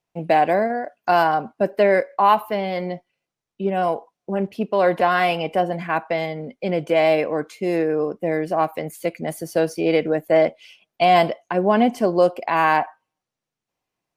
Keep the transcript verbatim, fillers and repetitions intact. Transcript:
better. Um, but they're often, you know, when people are dying, it doesn't happen in a day or two. There's often sickness associated with it. And I wanted to look at